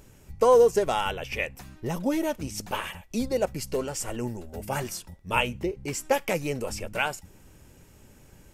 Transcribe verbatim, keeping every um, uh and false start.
Todo se va a la shit. La güera dispara y de la pistola sale un humo falso. Maite está cayendo hacia atrás